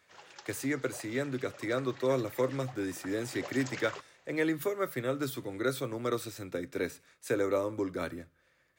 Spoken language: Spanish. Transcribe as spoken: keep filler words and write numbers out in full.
que sigue persiguiendo y castigando todas las formas de disidencia y crítica en el informe final de su Congreso número sesenta y tres, celebrado en Bulgaria.